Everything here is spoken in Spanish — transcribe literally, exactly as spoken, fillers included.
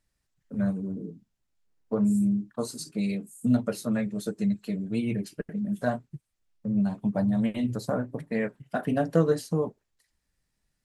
con, el- con cosas que una persona incluso tiene que vivir, experimentar, un acompañamiento, ¿sabes? Porque al final todo eso